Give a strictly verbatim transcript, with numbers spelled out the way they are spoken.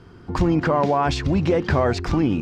Clean Car Wash, we get cars clean.